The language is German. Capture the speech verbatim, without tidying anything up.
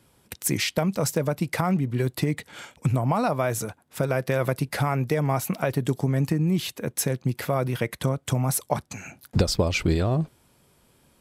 Sie stammt aus der Vatikanbibliothek und normalerweise verleiht der Vatikan dermaßen alte Dokumente nicht, erzählt Miqua-Direktor Thomas Otten. Das war schwer.